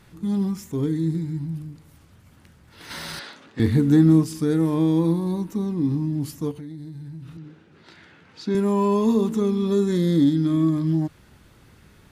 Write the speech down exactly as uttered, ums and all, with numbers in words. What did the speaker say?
ونستعين اهدنا الصراط المستقيم صراط الذين